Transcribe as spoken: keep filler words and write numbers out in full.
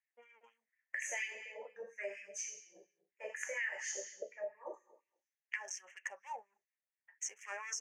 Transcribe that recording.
Sai um pouco do verde. O que, é que você acha? Fica bom? Azul fica bom. Se for um azul